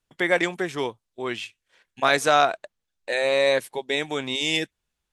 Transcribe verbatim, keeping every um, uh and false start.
Eu pegaria um Peugeot hoje. Mas a, é, ficou bem bonito.